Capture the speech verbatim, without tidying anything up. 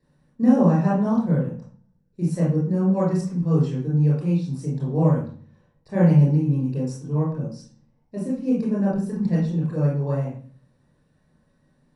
"No, I have not heard it," he said with no more discomposure than the occasion seemed to warrant, turning and leaning against the doorpost, as if he had given up his intention of going away.